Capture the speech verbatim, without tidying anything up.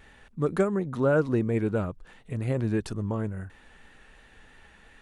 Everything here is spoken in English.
Montgomery gladly made it up and handed it to the miner.